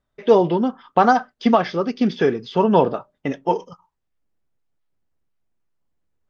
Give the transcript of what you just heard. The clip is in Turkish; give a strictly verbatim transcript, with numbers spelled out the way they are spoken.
olduğunu bana kim aşıladı, kim söyledi? Sorun orada. Yani o,